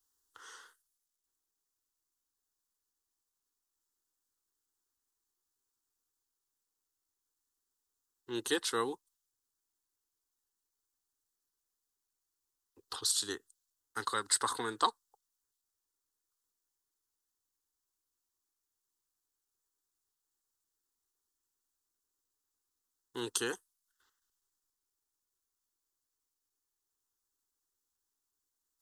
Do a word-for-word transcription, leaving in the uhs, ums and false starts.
Ok, tu vas où? Trop stylé. Incroyable. Tu pars combien de temps? Ok.